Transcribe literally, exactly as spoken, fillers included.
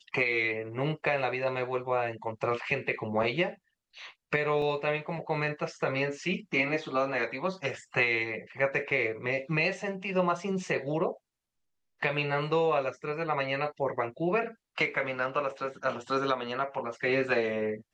que nunca en la vida me vuelvo a encontrar gente como ella. Pero también como comentas, también sí, tiene sus lados negativos. Este, fíjate que me, me he sentido más inseguro caminando a las tres de la mañana por Vancouver que caminando a las tres a las tres de la mañana por las calles de